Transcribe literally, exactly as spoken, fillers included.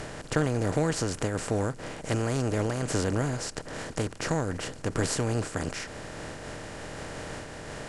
Turning their horses, therefore, and laying their lances in rest, they charged the pursuing French.